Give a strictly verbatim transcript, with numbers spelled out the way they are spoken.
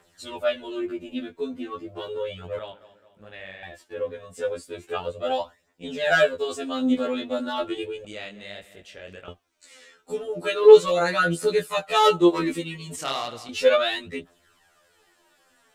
se lo fai in modo ripetitivo e continuo ti banno io, però non è, spero che non sia questo il caso, però in generale non so se mandi parole bannabili, quindi N F eccetera. Comunque non lo so raga, visto che fa caldo voglio finire un'insalata sinceramente.